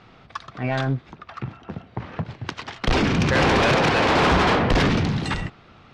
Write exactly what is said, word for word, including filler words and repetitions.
I got him.